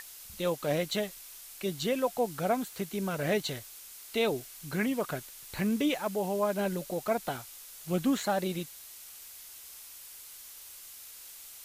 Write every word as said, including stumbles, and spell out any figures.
તેઓ કહે છે કે જે લોકો ગરમ સ્થિતિમાં રહે છે તેઓ ઘણી વખત ઠંડી આબોહવાના લોકો કરતાં વધુ સારી રીતે